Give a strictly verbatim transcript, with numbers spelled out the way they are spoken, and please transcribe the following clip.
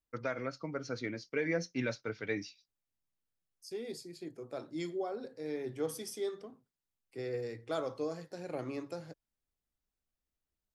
Dar las conversaciones previas y las preferencias. Sí, sí, sí, total. Igual, eh, yo sí siento que, claro, todas estas herramientas